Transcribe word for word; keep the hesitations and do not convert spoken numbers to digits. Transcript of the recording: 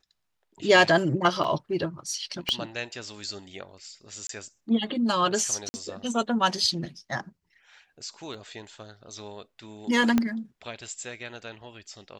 Ja, dann nachher auch wieder was. Ich glaube schon. Man lernt ja sowieso nie aus. Das ist ja, Ja, genau, das kann man das, ja so das, sagen. das Automatische nicht. Ja. Ist cool auf jeden Fall. Also du Ja, danke. breitest sehr gerne deinen Horizont aus.